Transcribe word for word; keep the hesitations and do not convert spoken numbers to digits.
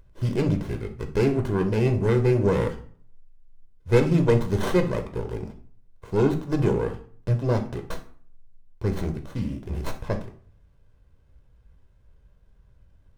He indicated that they were to remain where they were. Then he went to the shed-like building, closed the door, and locked it, placing the key in his pocket.